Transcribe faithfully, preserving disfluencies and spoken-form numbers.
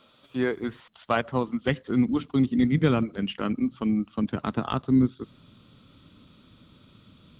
hier ist zweitausendsechzehn ursprünglich in den Niederlanden entstanden, von, von Theater Artemis.